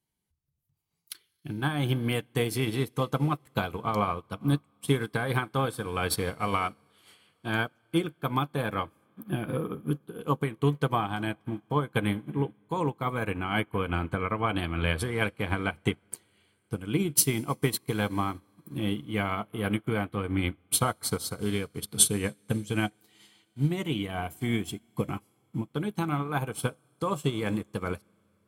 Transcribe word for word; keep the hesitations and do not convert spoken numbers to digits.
Ja näihin mietteisiin siis tuolta matkailualalta. Nyt siirrytään ihan toisenlaiseen alaan. Ilkka Matero, opin tuntemaan hänet mun poikani koulukaverina aikoinaan täällä Rovaniemellä ja sen jälkeen hän lähti tuonne Leedsiin opiskelemaan ja, ja nykyään toimii Saksassa yliopistossa ja tämmöisenä merijääfyysikkona. Mutta nyt hän on lähdössä tosi jännittävälle